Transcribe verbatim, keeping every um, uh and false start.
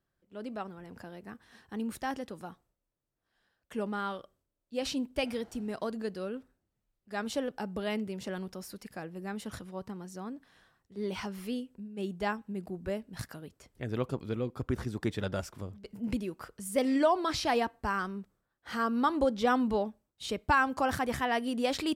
לא דיברנו עליהם כרגע, אני מופתעת לטובה. כלומר, יש אינטגריטי מאוד גדול, גם של הברנדים של הנוטרסוטיקל וגם של חברות המזון, להביא מידע מגובה מחקרית. כן, זה לא, זה לא כפית חיזוקית של הדס כבר. בדיוק. זה לא מה שהיה פעם. הממבו ג'מבו, שפעם כל אחד יכל להגיד, יש לי